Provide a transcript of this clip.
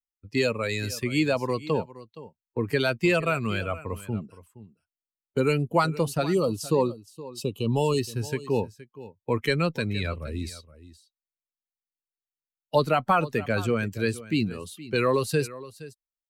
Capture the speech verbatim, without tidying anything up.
la tierra y enseguida brotó, porque la tierra no era profunda. Pero en cuanto salió el sol, se quemó y se secó, porque no tenía raíz. Otra parte cayó entre espinos, pero los espinos